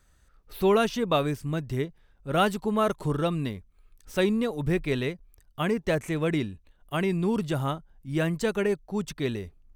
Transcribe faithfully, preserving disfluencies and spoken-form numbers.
सोळाशे बावीस मध्ये राजकुमार खुर्रमने सैन्य उभे केले आणि त्याचे वडील आणि नूरजहाँ यांच्याकडे कूच केले.